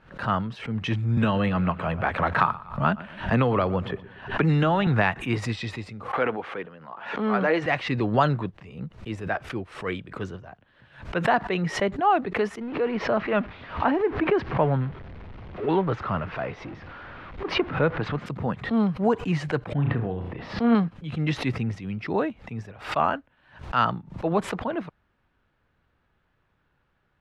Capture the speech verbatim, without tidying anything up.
comes from just knowing I'm not going back, and I can't, right? I know what I want to. But knowing that is, is just this incredible freedom in life. Mm. Right? That is actually the one good thing, is that I feel free because of that. But that being said, no, because then you go to yourself, you know, I think the biggest problem all of us kind of face is, what's your purpose? What's the point? Mm. What is the point of all of this? Mm. You can just do things that you enjoy, things that are fun, um, but what's the point of it?